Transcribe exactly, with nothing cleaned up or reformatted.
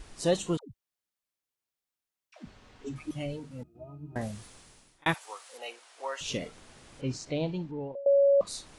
Such was it became in long reign, afterward in a worse shape, a standing rule of